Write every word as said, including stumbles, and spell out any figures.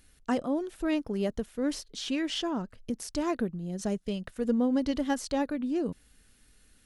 I own frankly at the first sheer shock it staggered me as I think for the moment it has staggered you.